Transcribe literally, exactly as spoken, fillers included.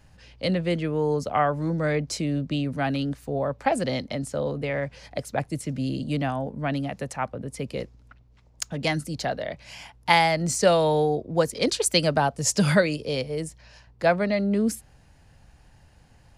individuals are rumored to be running for president. And so they're expected to be, you know, running at the top of the ticket against each other. And so what's interesting about the story is Governor Newsom